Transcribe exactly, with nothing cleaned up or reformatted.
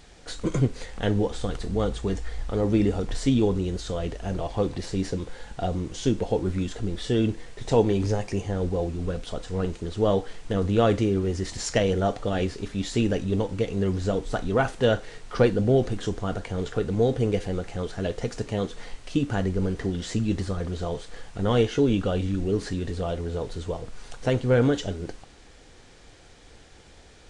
and what sites it works with. And I really hope to see you on the inside, and I hope to see some um, super hot reviews coming soon to tell me exactly how well your websites are ranking as well. Now the idea is is to scale up, guys. If you see that you're not getting the results that you're after, create the more PixelPipe accounts, create the more Ping F M accounts, Hello Text accounts, keep adding them until you see your desired results, and I assure you guys you will see your desired results as well. Thank you very much, and